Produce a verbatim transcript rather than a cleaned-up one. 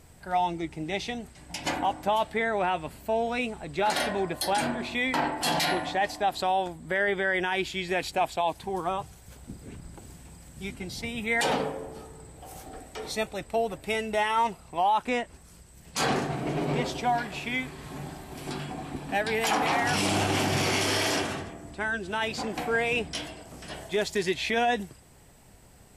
Are all in good condition. Up top here we'll have a fully adjustable deflector chute, which that stuff's all very, very nice. Usually that stuff's all tore up. You can see here, you simply pull the pin down, lock it, discharge chute, everything there turns nice and free, just as it should.